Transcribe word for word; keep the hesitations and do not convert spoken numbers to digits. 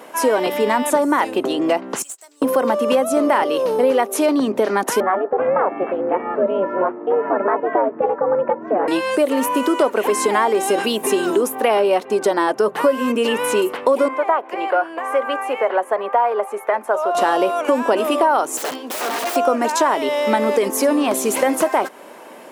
Finanza e marketing, sistemi informativi aziendali, relazioni internazionali per il marketing, turismo, informatica e telecomunicazioni. Per l'Istituto Professionale Servizi, Industria e Artigianato con gli indirizzi odontotecnico, servizi per la sanità e l'assistenza sociale con qualifica O S T, commerciali, manutenzioni e assistenza tecnica.